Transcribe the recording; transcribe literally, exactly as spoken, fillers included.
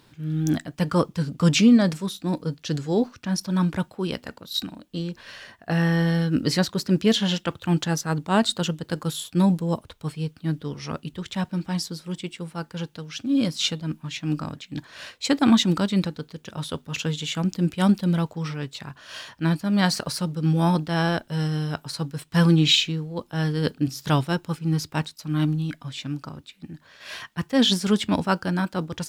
tego, tych godziny dwu snu, czy dwóch często nam brakuje tego snu. I w związku z tym pierwsza rzecz, o którą trzeba zadbać, to żeby tego snu było odpowiednio dużo. I tu chciałabym Państwu zwrócić uwagę, że to już nie jest siedem osiem godzin. siedem osiem godzin to dotyczy osób po sześćdziesiątym piątym roku życia. Natomiast osoby młode, osoby w pełni sił, zdrowe powinny spać co najmniej osiem godzin. A też zwróćmy uwagę na to, bo czasami